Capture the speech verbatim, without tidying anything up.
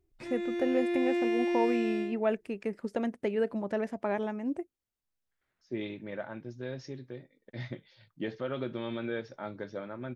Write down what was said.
Que tú tal vez tengas algún hobby igual que, que justamente te ayude como tal vez a apagar la mente. Sí, mira, antes de decirte, yo espero que tú me mandes, aunque sea una